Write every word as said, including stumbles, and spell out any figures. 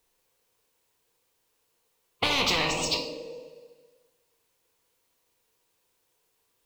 Ageist.